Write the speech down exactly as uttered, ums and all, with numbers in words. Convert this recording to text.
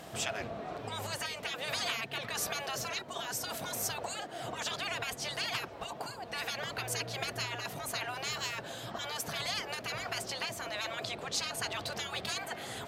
Chanel. On vous a interviewé il y a quelques semaines de cela pour uh, Souffrance So Good. Aujourd'hui, le Bastille Day, il y a beaucoup d'événements comme ça qui mettent uh, la France à l'honneur uh, en Australie. Notamment, le Bastille Day, c'est un événement qui coûte cher, ça dure tout un week-end.